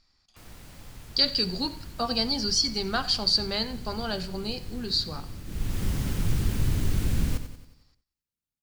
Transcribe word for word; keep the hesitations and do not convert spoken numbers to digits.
Quelques groupes organisent aussi des marches en semaine pendant la journée ou le soir.